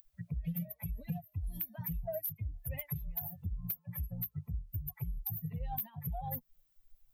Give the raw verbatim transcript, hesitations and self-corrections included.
We're fooled by first impression. They're not all